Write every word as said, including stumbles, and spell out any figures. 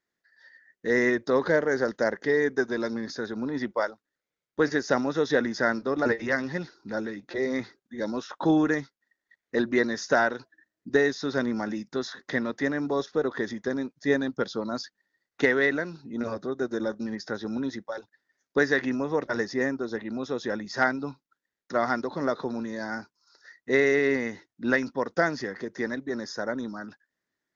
Eh, toca resaltar que desde la administración municipal, pues estamos socializando la ley Ángel, la ley que, digamos, cubre el bienestar de estos animalitos que no tienen voz, pero que sí tienen, tienen personas que velan, y nosotros desde la administración municipal, pues seguimos fortaleciendo, seguimos socializando, trabajando con la comunidad, eh, la importancia que tiene el bienestar animal